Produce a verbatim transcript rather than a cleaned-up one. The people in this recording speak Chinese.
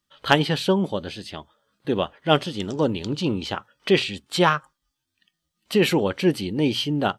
谈一些生活的事情，对吧？让自己能够宁静一下，这是家，这是我自己内心的